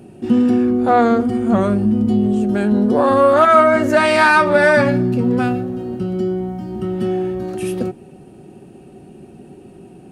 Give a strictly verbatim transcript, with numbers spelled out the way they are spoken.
Her husband was a working man.